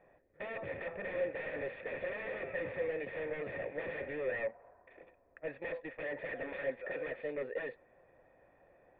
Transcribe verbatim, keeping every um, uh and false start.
They sing any singles. What I do though, it's mostly for inside the minds because my singles is